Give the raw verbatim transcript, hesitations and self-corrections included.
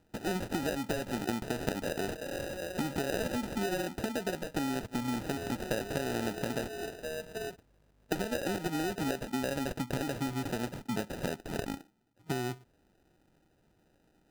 Insgesamt hat das Interesse da